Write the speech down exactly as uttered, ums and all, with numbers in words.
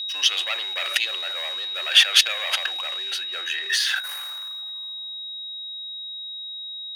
es van invertir en l'acabament de la xarxa de ferrocarrils lleugers.